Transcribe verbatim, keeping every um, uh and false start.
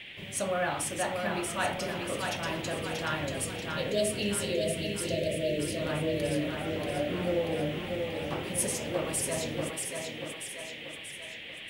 somewhere else, so that can be quite difficult to try and juggle diaries. It was easier as easier to raise when I really more consistent with my schedule.